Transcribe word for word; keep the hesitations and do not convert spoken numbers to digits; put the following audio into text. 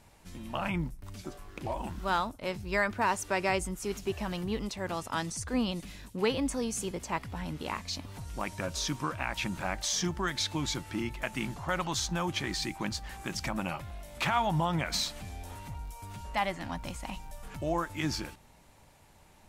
Mind just blown. Well, if you're impressed by guys in suits becoming mutant turtles on screen, wait until you see the tech behind the action. Like that super action-packed, super exclusive peek at the incredible snow chase sequence that's coming up. Cow among us! That isn't what they say. Or is it?